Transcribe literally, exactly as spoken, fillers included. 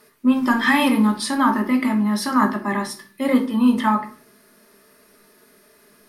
Mind on häirinud sõnade tegemine sõnade pärast, eriti nii traag...